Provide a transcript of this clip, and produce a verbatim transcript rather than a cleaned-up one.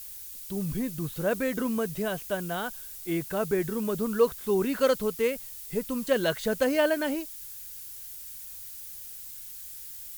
तुम्ही दुसऱ्या बेडरूममध्ये असताना एका बेडरूममधून लोक चोरी करत होते हे तुमच्या लक्षातही आलं नाही?